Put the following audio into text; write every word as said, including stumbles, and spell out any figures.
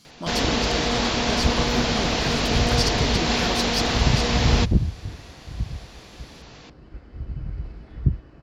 Martin was dedicated the best part of an hour to investigating housing standards.